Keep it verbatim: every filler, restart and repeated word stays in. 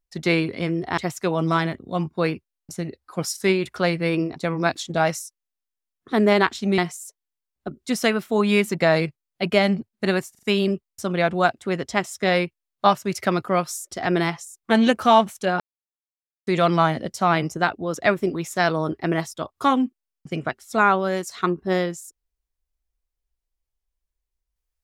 to do in Tesco online at one point, so across food, clothing, general merchandise. And then actually moved just over four years ago, again, a bit of a theme, somebody I'd worked with at Tesco asked me to come across to M and S and look after food online at the time. So that was everything we sell on M and S dot com, things like flowers, hampers.